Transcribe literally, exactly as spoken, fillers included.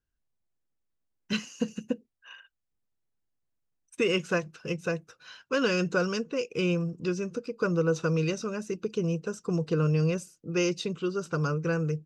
Sí, exacto, exacto. Bueno, eventualmente, em, yo siento que cuando las familias son así pequeñitas, como que la unión es, de hecho, incluso hasta más grande.